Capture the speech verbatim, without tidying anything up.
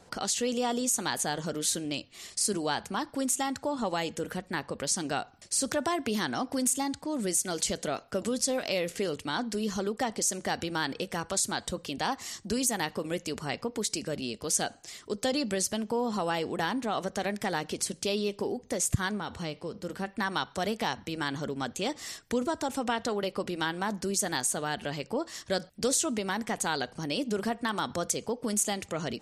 अस्ट्रेलियाली समाचारहरू सुन्ने। शुरूआतमा क्वीन्सल्याण्डको हवाई दुर्घटनाको प्रसंग। शुक्रबार बिहान क्वीन्सल्याण्डको रिजनल क्षेत्र कबूतर एयरफिल्डमा दुई हलुका किसिमका विमान एक आपसमा ठोकिँदा दुईजनाको मृत्यु भएको पुष्टि गरिएको छ। उत्तरी ब्रिस्बेनको हवाई उडान र अवतरणका लागि छुट्याइएको उक्त स्थानमा भएको दुर्घटनामा परेका विमानहरूमध्ये पूर्वतर्फबाट उडेको विमानमा दुईजना सवार रहेको र दोस्रो विमानका चालक भने दुर्घटनामा बचेको क्वीन्सल्याण्ड प्रहरी